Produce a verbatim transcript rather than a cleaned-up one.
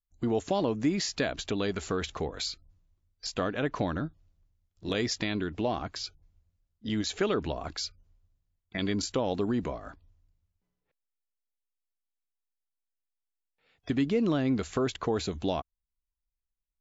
We will follow these steps to lay the first course. Start at a corner, lay standard blocks, use filler blocks, and install the rebar. To begin laying the first course of blocks,